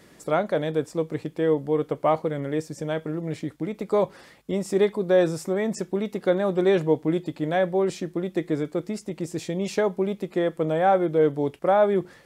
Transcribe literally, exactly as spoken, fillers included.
stranka, ne, da je celo prehitev Boruta Pahorja na lestvici najpriljubnejših politikov in si rekel, da je za Slovence politika neudeležba v politiki. Najboljši politik je zato tisti, ki se še ni šel v politike, je pa najavil, da jo bo odpravil,